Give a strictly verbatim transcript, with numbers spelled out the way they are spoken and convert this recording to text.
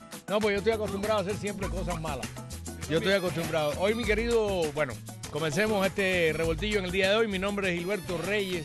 No, pues yo estoy acostumbrado a hacer siempre cosas malas. Yo estoy acostumbrado. Hoy, mi querido, bueno, comencemos este revoltillo en el día de hoy. Mi nombre es Gilberto Reyes.